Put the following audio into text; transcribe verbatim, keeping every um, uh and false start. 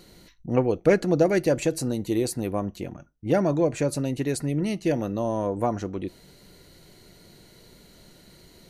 Вот, поэтому давайте общаться на интересные вам темы. Я могу общаться на интересные мне темы, но вам же будет